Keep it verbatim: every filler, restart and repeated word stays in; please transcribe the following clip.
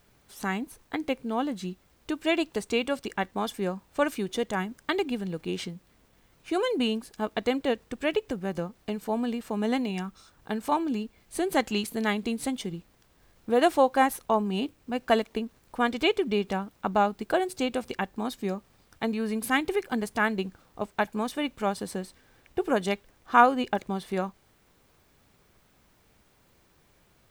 science and technology to predict the state of the atmosphere for a future time and a given location. Human beings have attempted to predict the weather informally for millennia and formally since at least the nineteenth century. Weather forecasts are made by collecting quantitative data about the current state of the atmosphere and using scientific understanding of atmospheric processes to project how the atmosphere